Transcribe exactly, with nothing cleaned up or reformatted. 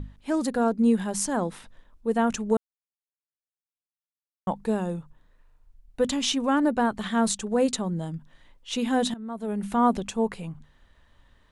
Hildegard knew herself, without a word, not go. But as she ran about the house to wait on them, she heard her mother and father talking.